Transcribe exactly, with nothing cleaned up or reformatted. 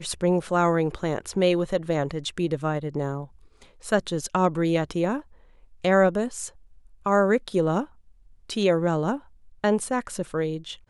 spring flowering plants may with advantage be divided now, such as Aubrietia, Arabis, Auricula, Tiarella, and Saxifrage.